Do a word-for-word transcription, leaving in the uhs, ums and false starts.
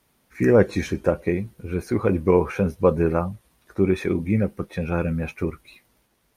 Chwila ciszy takiej, że słychać było chrzęst badyla, który się ugina pod ciężarem jaszczurki.